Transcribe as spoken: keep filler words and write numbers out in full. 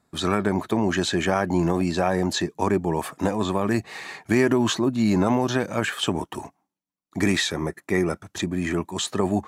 Vzhledem k tomu, že se žádní noví zájemci o rybolov neozvali, vyjedou s lodí na moře až v sobotu. Když se McCaleb přiblížil k ostrovu,